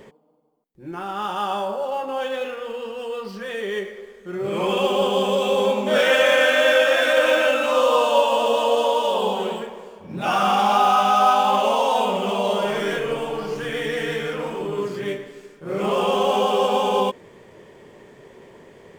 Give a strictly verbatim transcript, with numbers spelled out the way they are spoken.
Na onoj ruži rumenoj, na onoj ruži, ruži, ruži.